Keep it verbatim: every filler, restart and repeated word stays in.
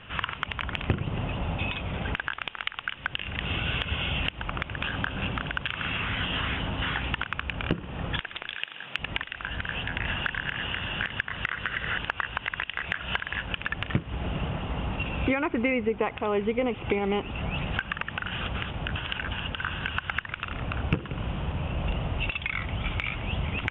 You don't have to do these exact colors, you can experiment.